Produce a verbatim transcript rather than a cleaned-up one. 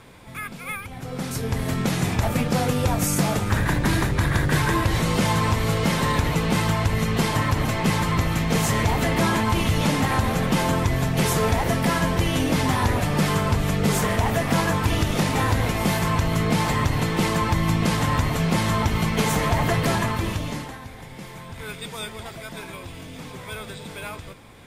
El tipo de cosas que hacen los surferos desesperados.